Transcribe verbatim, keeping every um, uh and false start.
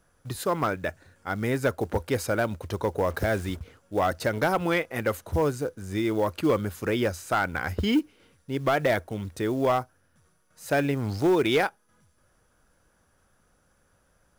Abdulswamad ameweza kupokea salamu kutoka kwa wakazi wa Changamwe and of course zi wakiwa wamefurahia sana. Hii ni baada ya kumteua Salim Mvurya